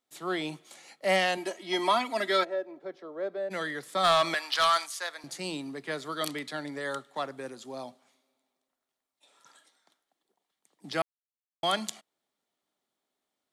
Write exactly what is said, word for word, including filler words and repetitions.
three. And you might want to go ahead and put your ribbon or your thumb in John seventeen, because we're going to be turning there quite a bit as well. John one.